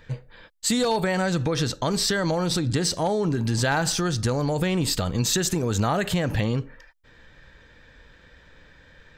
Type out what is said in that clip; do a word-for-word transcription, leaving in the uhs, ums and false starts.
C E O of Anheuser-Busch has unceremoniously disowned the disastrous Dylan Mulvaney stunt, insisting it was not a campaign